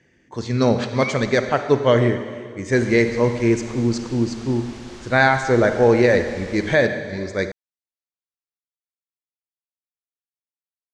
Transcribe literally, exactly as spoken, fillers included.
Because, you know, I'm not trying to get packed up out here. He says, yeah, it's okay, it's cool, it's cool, it's cool. So then I asked her, like, oh, yeah, you give head. And he was like,